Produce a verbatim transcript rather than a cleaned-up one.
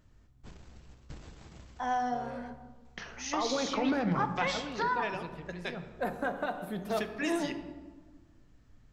Euh... Je ah ouais, suis... quand même. Ah, ah oui, ça fait plaisir. Putain. Ça fait plaisir.